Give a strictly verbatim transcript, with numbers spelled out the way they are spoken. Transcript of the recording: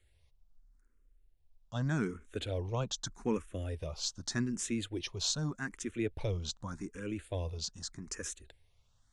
I know that our right to qualify thus the tendencies which were so actively opposed by the early fathers is contested.